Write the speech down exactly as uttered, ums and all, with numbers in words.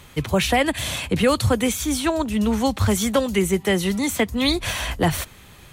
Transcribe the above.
les prochaines. Et puis autre décision du nouveau président des États-Unis cette nuit, la